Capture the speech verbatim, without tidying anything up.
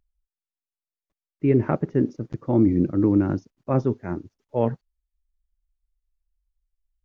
The inhabitants of the commune are known as "Bazoucans" or